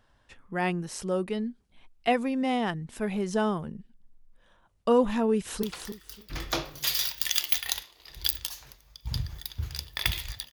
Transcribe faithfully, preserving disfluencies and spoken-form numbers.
rang the slogan, "Every man for his own." Oh, how we flew.